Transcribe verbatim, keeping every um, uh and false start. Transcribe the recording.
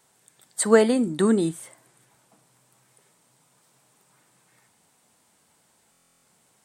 Ttwalin ddunit.